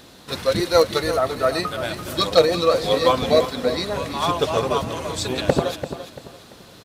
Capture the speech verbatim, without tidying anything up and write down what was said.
الطريق ده والطريق اللي عمود عليه دول طريقين رئيسيين كبار في المدينه. ست كهرباء. ست كهرباء.